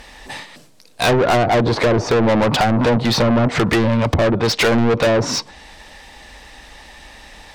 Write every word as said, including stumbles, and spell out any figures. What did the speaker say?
I, I, I just got to say one more time, thank you so much for being a part of this journey with us.